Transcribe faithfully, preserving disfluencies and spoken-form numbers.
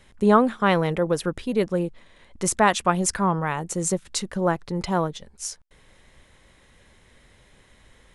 The young Highlander was repeatedly dispatched by his comrades as if to collect intelligence.